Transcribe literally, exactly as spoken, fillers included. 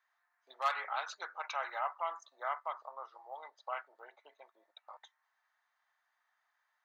Sie war die einzige Partei Japans, die Japans Engagement im Zweiten Weltkrieg entgegentrat.